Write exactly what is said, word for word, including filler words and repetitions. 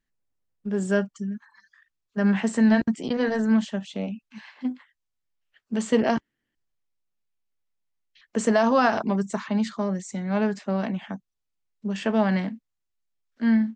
بالظبط. لما احس ان انا تقيلة لازم اشرب شاي. بس القهوة بس القهوة ما بتصحينيش خالص يعني، ولا بتفوقني حتى. بشربها وانام. امم